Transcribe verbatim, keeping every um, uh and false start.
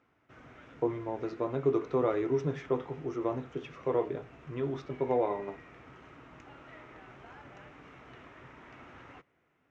"Pomimo wezwanego doktora i różnych środków używanych przeciw chorobie, nie ustępowała ona."